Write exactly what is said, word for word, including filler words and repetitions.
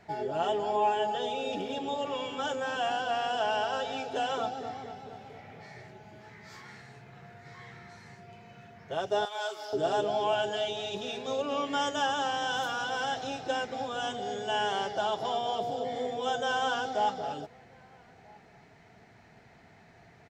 تنزل عليهم الملائكة تتنزل عليهم الملائكة ألا تخافوا ولا تحزنوا